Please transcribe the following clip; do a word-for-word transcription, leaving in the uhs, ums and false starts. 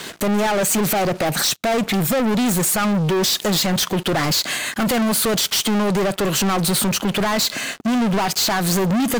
Daniela Silveira pede respeito e valorização dos agentes culturais. Antena Açores questionou o diretor regional dos Assuntos Culturais. Nuno Duarte Chaves admite a